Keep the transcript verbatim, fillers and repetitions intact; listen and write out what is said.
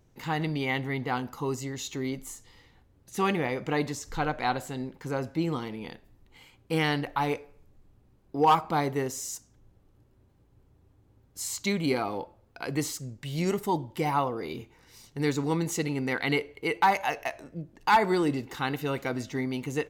kind of meandering down cozier streets. So anyway, but I just cut up Addison because I was beelining it. And I walked by this studio, uh, this beautiful gallery, and there's a woman sitting in there. And it, it I, I, I really did kind of feel like I was dreaming because it,